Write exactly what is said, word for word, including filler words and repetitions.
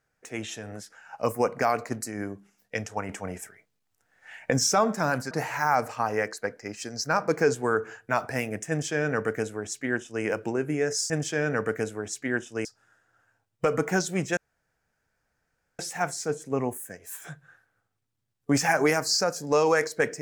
expectations of what God could do in twenty twenty-three. And sometimes to have high expectations, not because we're not paying attention or because we're spiritually oblivious, or because we're spiritually, but because we just, just have such little faith. We have, we have such low expectations.